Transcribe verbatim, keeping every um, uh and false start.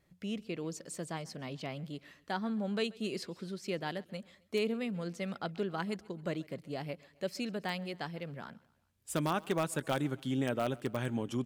पीर के रोज़ सजाएं सुनाई जाएंगी। ताहम मुंबई की इस खुसूसी अदालत ने तेरहवें मुलजिम अब्दुल वाहिद को बरी कर दिया है। तफसील बताएंगे ताहिर इमरान। समाअत के बाद सरकारी वकील ने अदालत के बाहर मौजूद